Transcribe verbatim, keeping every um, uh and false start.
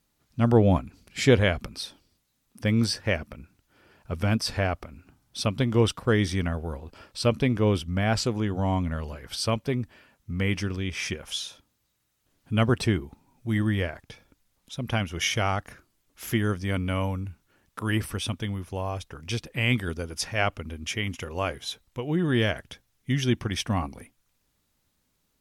Number one, shit happens. Things happen. Events happen. Something goes crazy in our world. Something goes massively wrong in our life. Something majorly shifts. Number two, we react. Sometimes with shock, fear of the unknown, grief for something we've lost, or just anger that it's happened and changed our lives. But we react, usually pretty strongly.